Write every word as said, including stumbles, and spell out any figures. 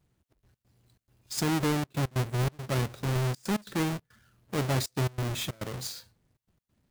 Sunburn can be avoided by applying sunscreen or by staying in the shadows.